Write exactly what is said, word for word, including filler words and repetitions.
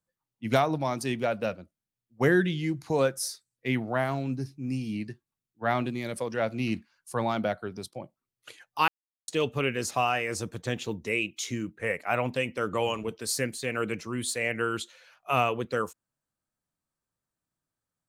You've got Lamonte, you've got Devin. Where do you put a round need, round in the N F L draft need for a linebacker at this point? I still put it as high as a potential day two pick. I don't think they're going with the Simpson or the Drew Sanders uh, with their